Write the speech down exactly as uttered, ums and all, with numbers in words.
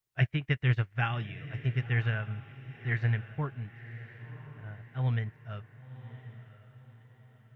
I think that there's a value. I think that there's a there's an important uh, element of